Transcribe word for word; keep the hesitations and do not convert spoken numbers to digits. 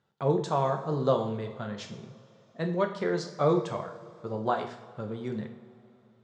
Otar alone may punish me, and what cares Otar for the life of a eunuch?